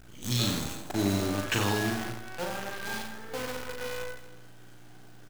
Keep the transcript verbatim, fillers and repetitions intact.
忆孤舟。